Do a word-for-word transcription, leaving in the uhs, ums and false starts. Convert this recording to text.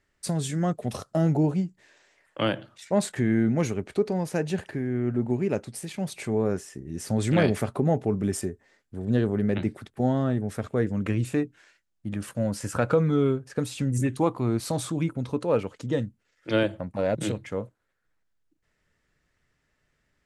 cent humains contre un gorille. Ouais. Je pense que moi, j'aurais plutôt tendance à dire que le gorille a toutes ses chances, tu vois. C'est cent humains, ils vont Ouais. faire comment pour le blesser? Ils vont venir, ils vont lui mettre Mm. des coups de poing, ils vont faire quoi? Ils vont le griffer. Ils le feront. Ce sera comme, euh, c'est comme si tu me disais, toi, que cent souris contre toi, genre qui gagne. Ouais. Ça me paraît absurde, Mm. tu vois.